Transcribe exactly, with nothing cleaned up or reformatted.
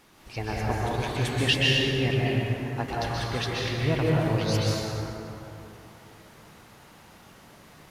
Я назвал послушать успешные примеры, а таких успешных примеров множество.